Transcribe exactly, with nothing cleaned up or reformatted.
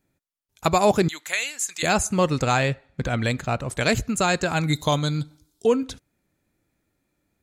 Aber auch in U K sind die ersten Model drei mit einem Lenkrad auf der rechten Seite angekommen und